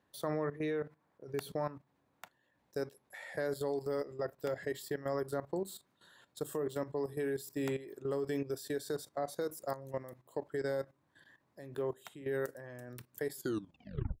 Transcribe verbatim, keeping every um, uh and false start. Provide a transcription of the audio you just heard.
somewhere here, this one that has all the like the H T M L examples. So for example, here is the loading the C S S assets. I'm gonna copy that and go here and paste it.